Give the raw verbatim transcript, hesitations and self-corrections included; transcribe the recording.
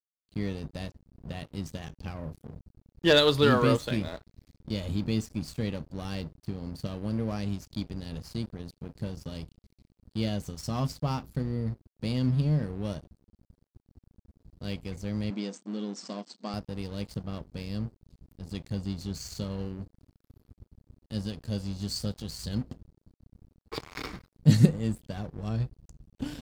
here that that, that is that powerful. Yeah, that was Lira saying that. Yeah, he basically straight up lied to him, so I wonder why he's keeping that a secret, because, like, he has a soft spot for Bam here, or what? Like, is there maybe a little soft spot that he likes about Bam? Is it because he's just so... Is it because he's just such a simp? Is that why?